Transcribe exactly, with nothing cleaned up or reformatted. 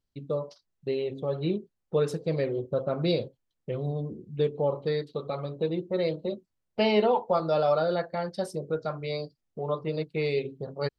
de eso allí, por eso es que me gusta también. Es un deporte totalmente diferente, pero cuando a la hora de la cancha siempre también uno tiene que, que